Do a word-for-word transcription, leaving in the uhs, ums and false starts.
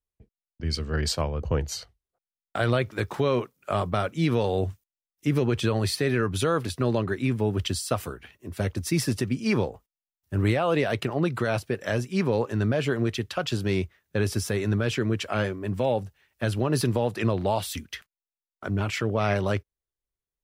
These are very solid points. I like the quote about evil. Evil which is only stated or observed is no longer evil which is suffered. In fact, it ceases to be evil. In reality, I can only grasp it as evil in the measure in which it touches me, that is to say, in the measure in which I am involved, as one is involved in a lawsuit. I'm not sure why I like